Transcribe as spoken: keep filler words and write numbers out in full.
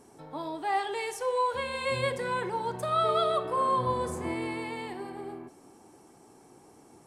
Envers les souris de l'automne corrosé,